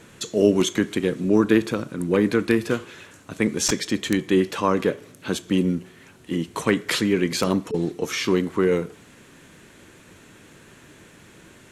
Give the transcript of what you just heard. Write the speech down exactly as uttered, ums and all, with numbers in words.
It's always good to get more data and wider data. I think the sixty-two day target has been a quite clear example of showing where